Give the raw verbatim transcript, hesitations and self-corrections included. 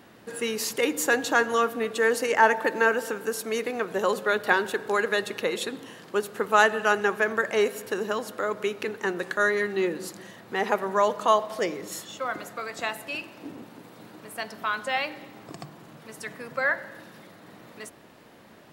The State Sunshine Law of New Jersey, adequate notice of this meeting of the Hillsborough Township Board of Education was provided on November eighth to the Hillsborough Beacon and the Courier News. May I have a roll call, please? Sure. Miz Bogochevsky, Miz Santafonte, Mister Cooper,